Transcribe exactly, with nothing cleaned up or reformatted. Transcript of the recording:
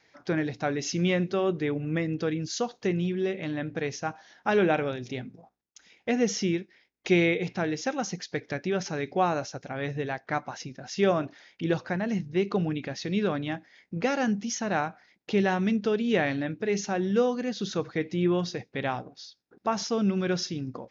en el establecimiento de un mentoring sostenible en la empresa a lo largo del tiempo. Es decir, que establecer las expectativas adecuadas a través de la capacitación y los canales de comunicación idónea garantizará que la mentoría en la empresa logre sus objetivos esperados. Paso número cinco.